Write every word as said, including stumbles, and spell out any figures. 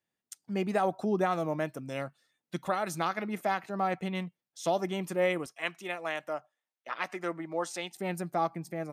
maybe that will cool down the momentum there. The crowd is not going to be a factor, in my opinion. Saw the game today. It was empty in Atlanta. I think there will be more Saints fans than Falcons fans.